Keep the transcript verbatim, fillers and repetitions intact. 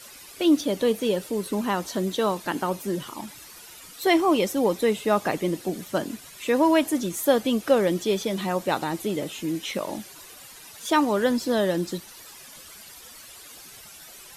并且对自己的付出还有成就感到自豪。最后也是我最需要改变的部分，学会为自己设定个人界限，还有表达自己的需求。像我认识的人之